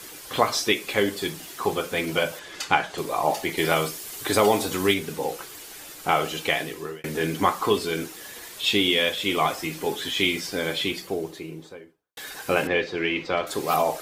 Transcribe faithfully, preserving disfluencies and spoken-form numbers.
plastic coated cover thing, but I took that off because I was because I wanted to read the book. I was just getting it ruined, and my cousin, she uh, she likes these books, so she's uh, she's fourteen, so I lent her to read, so I took that off.